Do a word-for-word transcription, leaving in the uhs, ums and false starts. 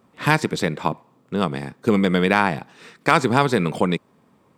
ห้าสิบเปอร์เซ็นต์ ท็อปนึกออกไหมฮะคือมันเป็นไปไม่ได้อะ เก้าสิบห้าเปอร์เซ็นต์ ของคน